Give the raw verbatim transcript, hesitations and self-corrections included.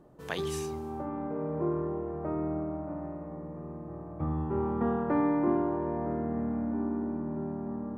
país.